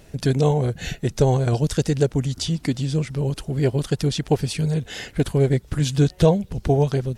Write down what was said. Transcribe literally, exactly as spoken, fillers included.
Maintenant, euh, étant euh, retraité de la politique, disons, je me retrouvais retraité aussi professionnel, je me trouvais avec plus de temps pour pouvoir